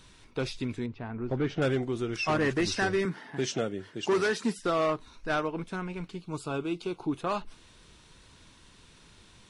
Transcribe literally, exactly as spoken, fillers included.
داشتیم تو این چند روز. خب بشنویم گزارش. آره بشنویم. بشنویم. گزارش نیست، در واقع میتونم بگم که یک مصاحبه‌ای که کوتاه